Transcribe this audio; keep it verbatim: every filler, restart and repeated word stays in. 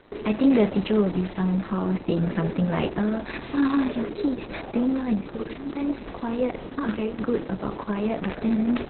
I think the teacher will be somehow saying something like, uh, ah, your kids, doing well in school, sometimes quiet, not very good about quiet, but then